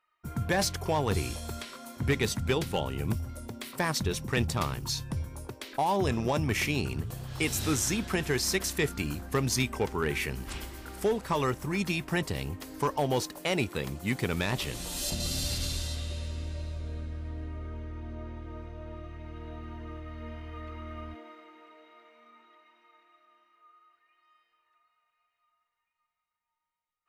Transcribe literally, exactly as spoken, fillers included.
Best quality, biggest build volume, fastest print times. All in one machine, it's the Z Printer six fifty from Z Corporation. Full color three D printing for almost anything you can imagine.